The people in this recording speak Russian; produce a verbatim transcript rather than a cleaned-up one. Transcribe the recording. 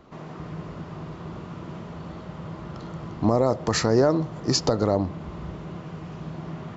марат пашаян инстаграм.